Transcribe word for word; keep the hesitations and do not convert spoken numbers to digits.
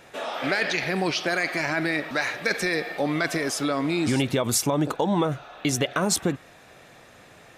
Unity of Islamic Ummah is the aspect